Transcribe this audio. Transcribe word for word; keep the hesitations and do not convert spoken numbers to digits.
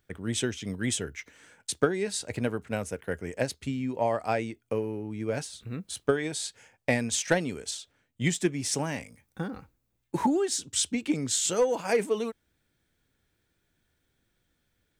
like researching research. Spurious, I can never pronounce that correctly. S P U R I O U S. Mm-hmm. Spurious and strenuous used to be slang. Oh. Who is speaking so highfalutin?